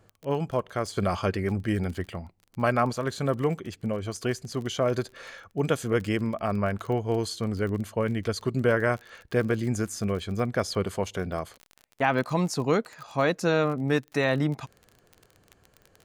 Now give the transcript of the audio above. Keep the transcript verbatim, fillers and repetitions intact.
eurem Podcast für nachhaltige Immobilienentwicklung. Mein Name ist Alexander Blunk, ich bin euch aus Dresden zugeschaltet und darf übergeben an meinen Co-Host und sehr guten Freund Niklas Guttenberger, der in Berlin sitzt und euch unseren Gast heute vorstellen darf. Ja, willkommen zurück. Heute mit der lieben